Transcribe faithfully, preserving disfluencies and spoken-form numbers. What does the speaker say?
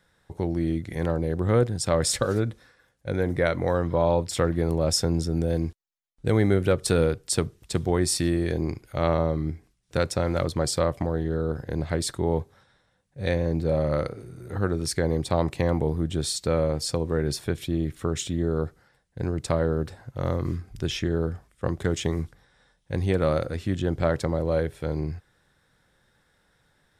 local league in our neighborhood. That's how I started, and then got more involved, started getting lessons, and then then we moved up to to, to Boise, and um, that time that was my sophomore year in high school, and uh, heard of this guy named Tom Campbell who just uh, celebrated his fifty-first year and retired um, this year from coaching, and he had a, a huge impact on my life, and